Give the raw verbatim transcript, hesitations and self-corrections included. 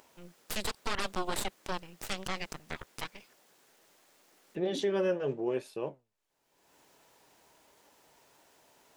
귀족들을 보고 싶은 생각이 든다 갑자기. 쉬는 시간에는 뭐 했어?